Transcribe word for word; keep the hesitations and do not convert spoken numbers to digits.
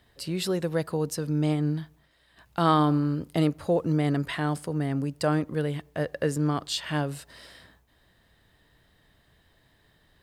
It's usually the records of men, um, and important men and powerful men. We don't really uh, as much have